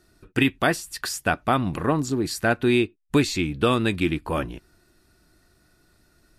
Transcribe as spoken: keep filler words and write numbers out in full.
припасть к стопам бронзовой статуи Посейдона Геликони.